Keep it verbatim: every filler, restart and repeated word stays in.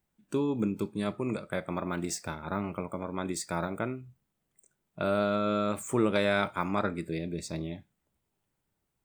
Itu bentuknya pun nggak kayak kamar mandi sekarang. Kalau kamar mandi sekarang kan uh, full kayak kamar gitu ya biasanya.